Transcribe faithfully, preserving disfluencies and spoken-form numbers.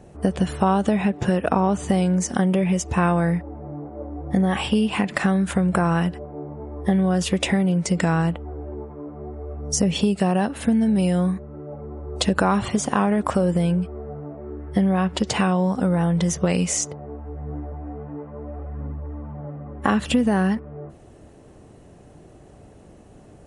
that the Father had put all things under his power, and that he had come from God and was returning to God. So he got up from the meal, took off his outer clothing, and wrapped a towel around his waist. After that,